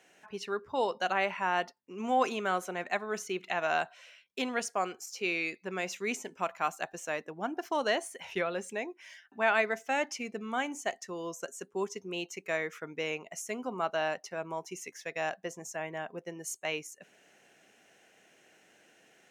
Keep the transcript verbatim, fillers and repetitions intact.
happy to report that I had more emails than I've ever received ever in response to the most recent podcast episode, the one before this, if you're listening, where I referred to the mindset tools that supported me to go from being a single mother to a multi six-figure business owner within the space of